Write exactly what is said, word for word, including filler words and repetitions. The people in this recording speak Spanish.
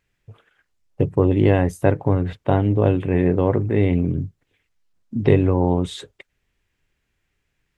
te podría estar costando alrededor de, de los